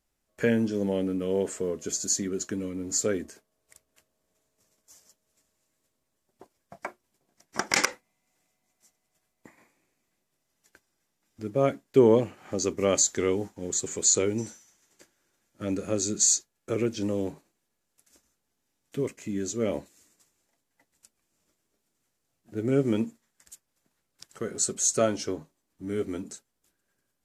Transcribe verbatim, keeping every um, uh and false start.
pendulum on and off, or just to see what's going on inside. The back door has a brass grille, also for sound, and it has its original door key as well. The movement, quite a substantial movement,